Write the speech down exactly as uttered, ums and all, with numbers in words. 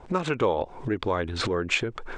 "Not at all," replied his lordship.